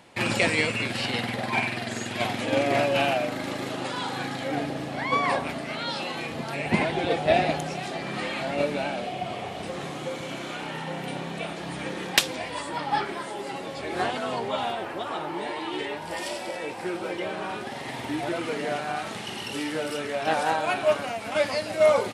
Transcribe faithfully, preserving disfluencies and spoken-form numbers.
Karaoke shit. Yeah. Because I got, because I got.